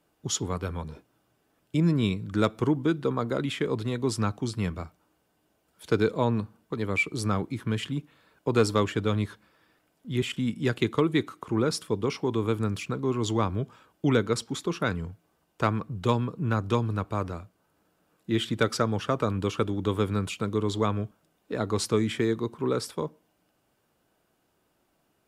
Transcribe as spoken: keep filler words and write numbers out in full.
usuwa demony. Inni dla próby domagali się od niego znaku z nieba. Wtedy on, ponieważ znał ich myśli, odezwał się do nich: jeśli jakiekolwiek królestwo doszło do wewnętrznego rozłamu, ulega spustoszeniu. Tam dom na dom napada. Jeśli tak samo szatan doszedł do wewnętrznego rozłamu, jak ostoi się jego królestwo?